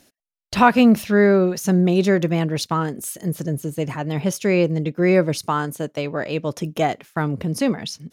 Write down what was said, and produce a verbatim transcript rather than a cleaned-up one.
talking through some major demand response incidences they'd had in their history and the degree of response that they were able to get from consumers.